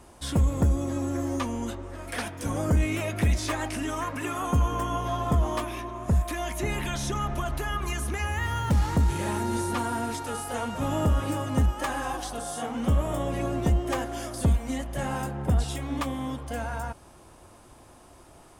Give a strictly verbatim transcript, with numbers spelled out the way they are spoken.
Которые кричат люблю, так тихо шепотом не смеют. Я не знаю, что с тобою не так, что со мною не так, все не так, почему так?